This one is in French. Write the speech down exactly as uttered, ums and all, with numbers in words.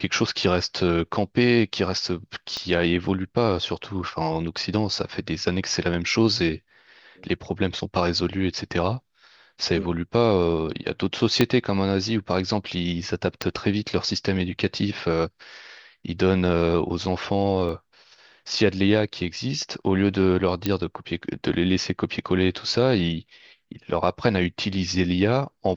quelque chose qui reste euh, campé, qui reste, qui a, évolue pas, surtout, enfin, en Occident, ça fait des années que c'est la même chose et les problèmes sont pas résolus, et cetera. Ça Mm. évolue pas. euh, Il y a d'autres sociétés comme en Asie où, par exemple, ils s'adaptent très vite leur système éducatif. euh, ils donnent euh, aux enfants, euh, s'il y a de l'I A qui existe, au lieu de leur dire de copier, de les laisser copier-coller tout ça, ils, ils leur apprennent à utiliser l'I A en